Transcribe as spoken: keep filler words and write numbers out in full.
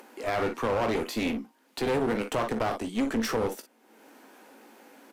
Avid Pro Audio team. Today we're going to talk about the U-Control